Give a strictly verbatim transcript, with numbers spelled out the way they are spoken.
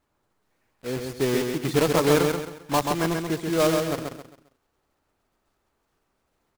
Este, y quisiera saber más o menos qué ciudades